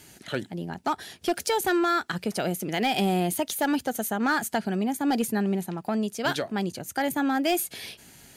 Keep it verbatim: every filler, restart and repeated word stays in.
はい、ありがとう。局長様、あ、局長お休みだね。えー、さき様、ひとさ様、スタッフの皆様、リスナーの皆様、こんにちは。毎日お疲れ様です。